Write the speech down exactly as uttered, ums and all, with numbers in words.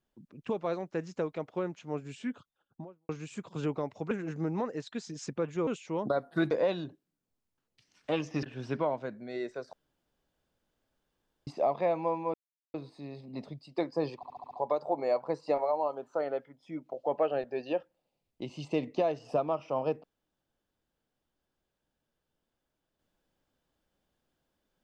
Toi, par exemple, tu as dit, tu aucun problème, tu manges du sucre. Moi, je mange du sucre, j'ai aucun problème. Je, je me demande, est-ce que c'est c'est pas dû à eux, tu vois? Bah, peut elle, elle, c'est, je sais pas en fait, mais ça se après, moi, moi c'est- les trucs TikTok, ça, je crois pas trop, mais après, s'il y a vraiment un médecin, il appuie dessus, pourquoi pas, j'ai envie de te dire. Et si c'est le cas, et si ça marche, en vrai,